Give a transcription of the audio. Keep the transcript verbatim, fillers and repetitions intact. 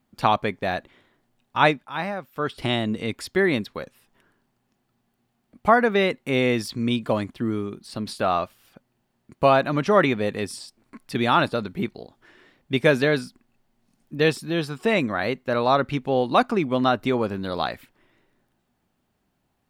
topic that I I have firsthand experience with. Part of it is me going through some stuff, but a majority of it is, to be honest, other people. Because there's there's there's a thing, right, that a lot of people luckily will not deal with in their life.